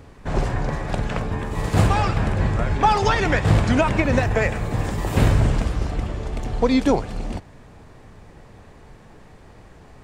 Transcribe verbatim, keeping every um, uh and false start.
Marlon! Marlon, wait a minute! Do not get in that van. What are you doing?